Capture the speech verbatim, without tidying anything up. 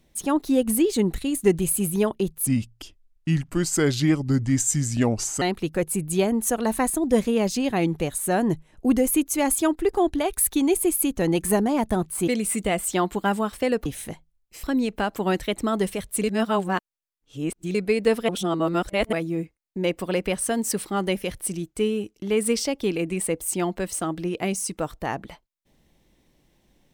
qui exige une prise de décision éthique. Il peut s'agir de décisions simples et quotidiennes sur la façon de réagir à une personne ou de situations plus complexes qui nécessitent un examen attentif. Félicitations pour avoir fait le effet. Premier pas pour un traitement de fertilité ovaire. Le bébé devrait être joyeux. Mais pour les personnes souffrant d'infertilité, les échecs et les déceptions peuvent sembler insupportables.